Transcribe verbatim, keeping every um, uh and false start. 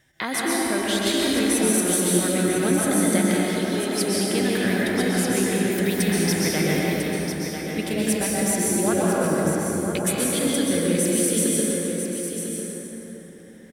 As we approach two degree Celsius warming once in a decade, heat waves will begin occurring twice or three times per decade. We can expect to see warmer, extinctions of various species